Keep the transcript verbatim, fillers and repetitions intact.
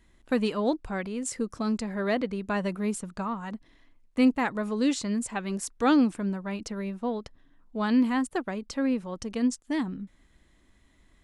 For the old parties, who clung to heredity by the grace of God, think that revolutions having sprung from the right to revolt, one has the right to revolt against them.